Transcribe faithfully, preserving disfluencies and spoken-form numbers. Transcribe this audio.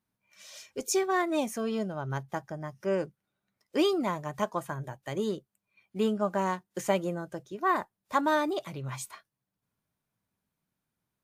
うちはね、そういうのは全くなく、ウインナーがタコさんだったり、リンゴがウサギの時はたまにありました。